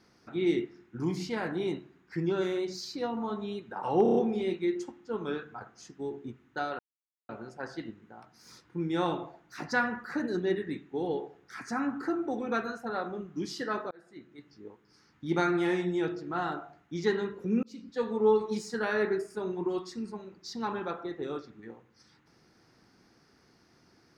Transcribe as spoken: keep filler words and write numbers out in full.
이 루시안인 그녀의 시어머니 나오미에게 초점을 맞추고 있다라는 사실입니다. 분명 가장 큰 은혜를 입고 가장 큰 복을 받은 사람은 루시라고 할 수 있겠지요. 이방 여인이었지만 이제는 공식적으로 이스라엘 백성으로 칭송, 칭함을 받게 되어지고요.